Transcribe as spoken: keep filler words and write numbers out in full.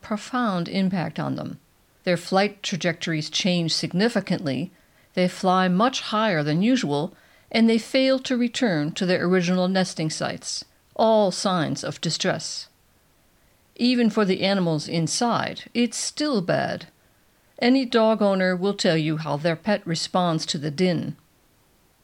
profound impact on them. Their flight trajectories change significantly, they fly much higher than usual, and they fail to return to their original nesting sites, all signs of distress. Even for the animals inside, it's still bad. Any dog owner will tell you how their pet responds to the din.